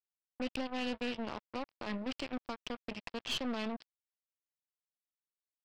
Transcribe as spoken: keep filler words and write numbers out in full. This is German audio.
Mittlerweile bilden auch Blogs einen wichtigen Faktor für die kritische Meinungsbildung.